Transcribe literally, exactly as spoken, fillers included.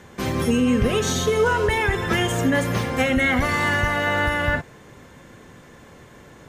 We wish you a Merry Christmas and a Happy